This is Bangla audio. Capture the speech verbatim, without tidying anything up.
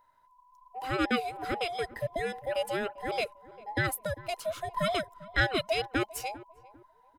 ধারাবাহিকভাবে লক্ষ্য পূরণ করে যাওয়ার ফলে বাস্তব কিছু সুফলও আমরা টের পাচ্ছি।